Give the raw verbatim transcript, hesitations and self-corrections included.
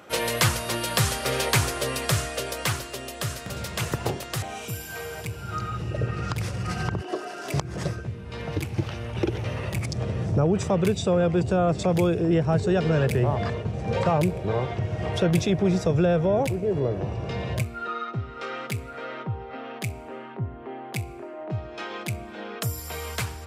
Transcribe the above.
Na łódź fabryczną, jakby teraz trzeba było jechać, to jak najlepiej? Tam. Tam? No. Przebicie i później co, w lewo? Później w lewo.